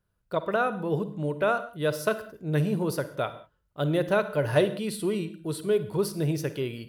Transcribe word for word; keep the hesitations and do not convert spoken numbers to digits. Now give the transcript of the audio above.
कपड़ा बहुत मोटा या सख्त नहीं हो सकता, अन्यथा कढ़ाई की सुई उसमें घुस नहीं सकेगी।